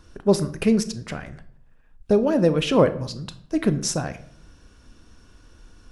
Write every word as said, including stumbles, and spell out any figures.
It wasn't the Kingston train, though why they were sure it wasn't, they couldn't say.